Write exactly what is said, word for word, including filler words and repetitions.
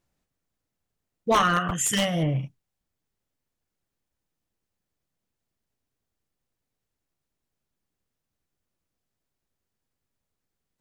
哇塞，